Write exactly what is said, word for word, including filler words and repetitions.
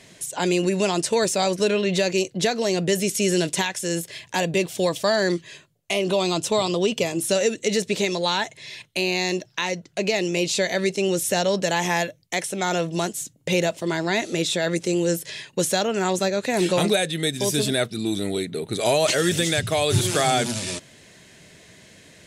I mean, we went on tour, so I was literally juggling, juggling a busy season of taxes at a big four firm and going on tour on the weekends. So it, it just became a lot. And I, again, made sure everything was settled, that I had X amount of months paid up for my rent, made sure everything was was settled, and I was like, okay, I'm going. I'm glad you made the decision after losing weight, though, because all everything that caller described